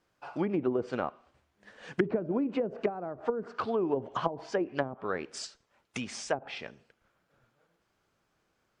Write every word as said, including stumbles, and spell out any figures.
we need to listen up. Because we just got our first clue of how Satan operates. Deception.